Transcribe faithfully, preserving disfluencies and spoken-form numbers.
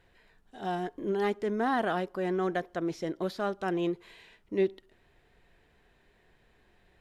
Näiden määräaikojen noudattamisen osalta niin nyt